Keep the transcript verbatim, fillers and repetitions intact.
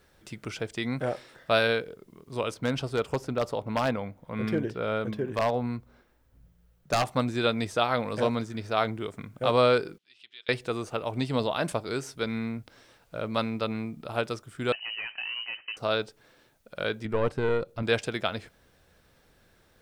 Politik beschäftigen, ja. weil so als Mensch hast du ja trotzdem dazu auch eine Meinung. Und natürlich, äh, natürlich. Warum darf man sie dann nicht sagen oder ja. soll man sie nicht sagen dürfen? Ja. Aber ich gebe dir recht, dass es halt auch nicht immer so einfach ist, wenn äh, man dann halt das Gefühl hat, dass halt äh, die Leute an der Stelle gar nicht